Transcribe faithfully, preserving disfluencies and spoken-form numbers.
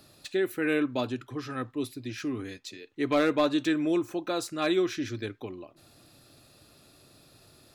আজকের federal budget ঘোষণার প্রস্তুতি শুরু হয়েছে। এবারের বাজেটের মূল ফোকাস নারী ও শিশুদের কল্যাণ।